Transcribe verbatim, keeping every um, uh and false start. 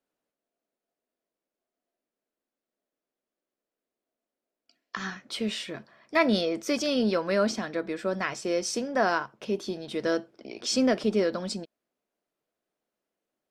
啊，确实。那你最近有没有想着，比如说哪些新的 K T，你觉得呃新的 K T 的东西你